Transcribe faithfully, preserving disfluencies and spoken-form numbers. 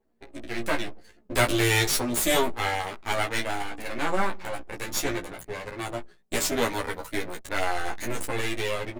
prioritario darle solución a, a la Vega de Granada, a las pretensiones de la ciudad de Granada, y así lo hemos recogido en nuestra, en nuestra ley de